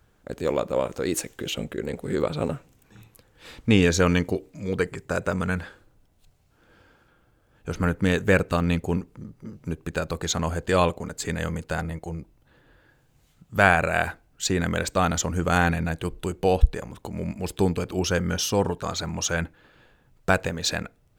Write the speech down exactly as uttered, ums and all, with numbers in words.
Että jollain tavalla tuo itsekkyys on kyllä niin kuin hyvä sana. Niin, ja se on niin kuin muutenkin tämä tämmöinen, jos mä nyt vertaan, niin kuin, nyt pitää toki sanoa heti alkuun, että siinä ei ole mitään niin kuin väärää. Siinä mielessä aina se on hyvä ääneen näitä juttuja pohtia, mutta kun musta tuntuu, että usein myös sorrutaan semmoiseen pätemisen